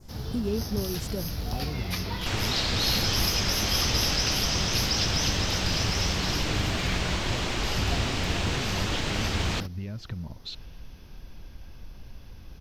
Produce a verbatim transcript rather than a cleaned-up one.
He ain't no Easter. The Eskimos.